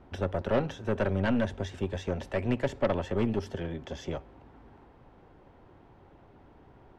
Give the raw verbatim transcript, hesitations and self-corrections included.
de patrons determinant especificacions tècniques per a la seva industrialització.